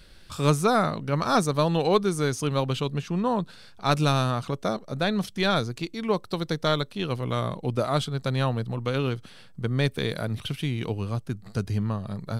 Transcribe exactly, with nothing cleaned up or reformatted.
הכרזה, גם אז עברנו עוד איזה עשרים וארבע שעות משונות, עד להחלטה, עדיין מפתיעה, זה כאילו הכתובת הייתה על הקיר, אבל ההודעה של נתניהו מאתמול בערב, באמת, אני חושב שהיא עוררה תדהמה.